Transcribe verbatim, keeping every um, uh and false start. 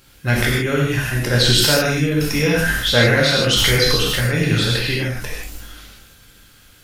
La criolla, entre asustada y divertida, se agarra a los crespos cabellos del gigante.